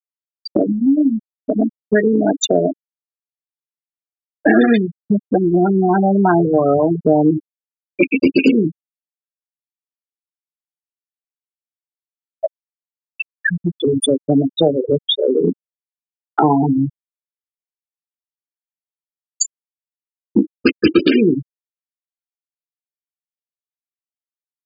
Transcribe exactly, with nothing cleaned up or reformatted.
That's pretty much it. What's been going on in my world, and just gonna sort of actually, um,